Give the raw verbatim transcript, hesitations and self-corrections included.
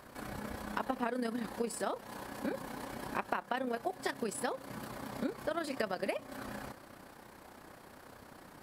아빠 바로 너 잡고 있어? 응? 아빠 아빠는 왜 꼭 잡고 있어? 응? 떨어질까봐 그래?